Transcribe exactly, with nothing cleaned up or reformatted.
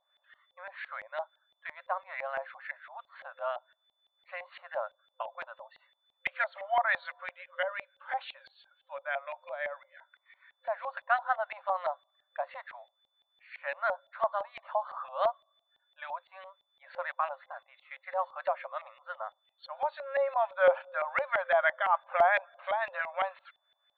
因为水呢，对于当地人来说是如此的珍惜的宝贵的东西。Because water is pretty very precious for that local area. 在如此干旱的地方呢，感谢主，神呢创造了一条河，流经以色列巴勒斯坦地区。这条河叫什么名字呢？ So what's the name of the the river that God plan, planned and went